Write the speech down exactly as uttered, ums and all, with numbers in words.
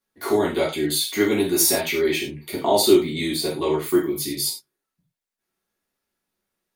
Core inductors driven into saturation can also be used at lower frequencies.